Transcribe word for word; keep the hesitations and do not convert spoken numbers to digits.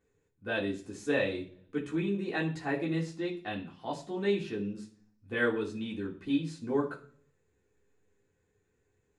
That is to say, between the antagonistic and hostile nations, there was neither peace nor